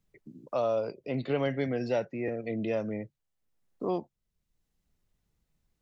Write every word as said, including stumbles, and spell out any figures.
Increment भी मिल जाती है इंडिया में। तो